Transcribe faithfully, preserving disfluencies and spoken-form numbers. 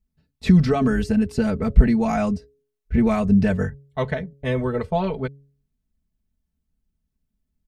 two drummers, and it's a, a pretty wild, pretty wild endeavor. Okay, and we're going to follow it with